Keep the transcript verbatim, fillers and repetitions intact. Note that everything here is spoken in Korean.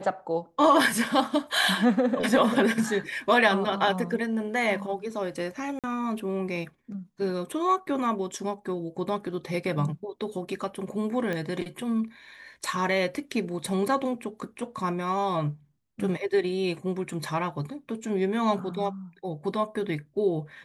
잡고. 어, 맞아. 맞아. 맞아. 말이 어, 안 나. 아, 하여튼 어, 그랬는데, 어, 거기서 이제 살면 좋은 게, 음, 그, 초등학교나 뭐 중학교, 뭐 고등학교도 되게 음, 많고, 또 거기가 좀 공부를 애들이 좀 잘해. 특히 뭐 정자동 쪽 그쪽 가면 좀 음. 애들이 공부를 좀 잘하거든? 또 좀 유명한 고등학, 아, 어, 고등학교도 있고,